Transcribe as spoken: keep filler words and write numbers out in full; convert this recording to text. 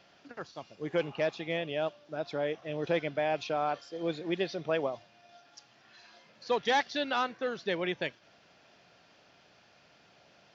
or something. We couldn't catch again. Yep, that's right. And we're taking bad shots. It was we just didn't play well. So Jackson on Thursday, what do you think?